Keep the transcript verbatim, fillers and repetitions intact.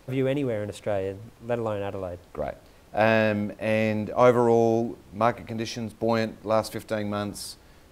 View anywhere in Australia, let alone Adelaide. Great. Um, and overall, market conditions buoyant last fifteen months.